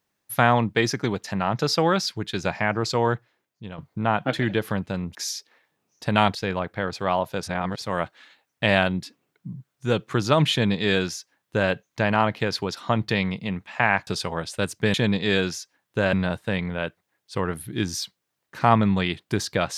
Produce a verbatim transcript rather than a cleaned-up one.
found basically with Tenontosaurus, which is a hadrosaur, you know, not okay. too different than Tenont, say like Parasaurolophus and Amosora. And the presumption is that Deinonychus was hunting in Pachysaurus. That's been is then a thing that sort of is commonly discussed